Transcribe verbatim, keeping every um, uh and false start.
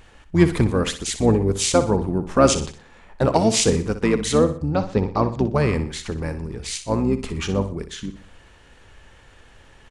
We have conversed this morning with several who were present, and all say that they observed nothing out of the way in Mister Manlius on the occasion of which you